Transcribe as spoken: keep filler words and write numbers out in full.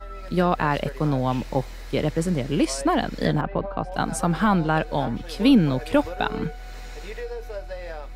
Jag är ekonom och representerar lyssnaren i den här podcasten som handlar om kvinnokroppen.